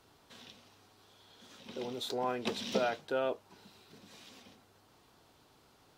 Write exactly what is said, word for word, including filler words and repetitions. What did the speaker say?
So when this line gets backed up,